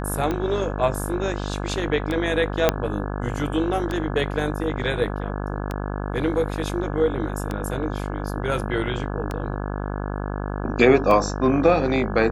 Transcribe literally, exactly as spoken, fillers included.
Sen bunu aslında hiçbir şey beklemeyerek yapmadın. Vücudundan bile bir beklentiye girerek yaptın. Benim bakış açım da böyle mesela. Sen ne düşünüyorsun? Biraz biyolojik oldu ama. Evet, aslında hani ben